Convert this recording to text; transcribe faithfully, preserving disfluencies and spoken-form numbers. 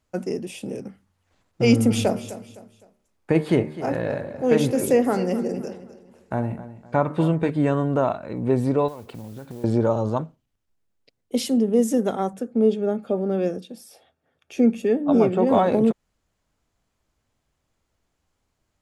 diye düşünüyorum. Eğitim Hmm. şart. Peki, Bak, e, o işte peki Seyhan Nehri'nde. hani karpuzun peki yanında veziri olarak kim olacak? Veziri Azam. E şimdi vezir de artık mecburen kavuna vereceğiz. Çünkü Ama niye çok biliyor musun? ay Onu çok